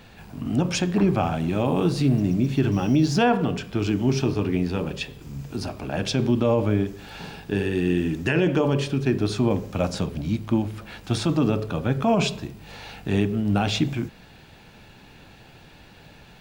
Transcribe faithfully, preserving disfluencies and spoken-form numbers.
no, przegrywają z innymi firmami z zewnątrz, którzy muszą zorganizować zaplecze budowy, yy, delegować tutaj do Suwałk pracowników. To są dodatkowe koszty. Yy, nasi